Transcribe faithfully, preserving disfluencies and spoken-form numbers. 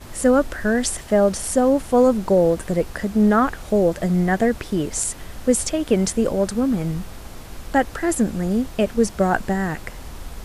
So a purse filled so full of gold that it could not hold another piece was taken to the old woman, but presently it was brought back.